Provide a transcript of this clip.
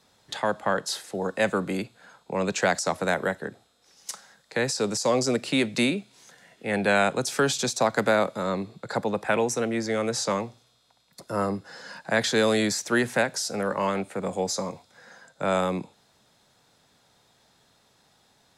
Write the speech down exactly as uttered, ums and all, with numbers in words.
Guitar parts for Everbee, one of the tracks off of that record. Okay, so the song's in the key of D, and uh, let's first just talk about um, a couple of the pedals that I'm using on this song. Um, I actually only use three effects, and they're on for the whole song. Um,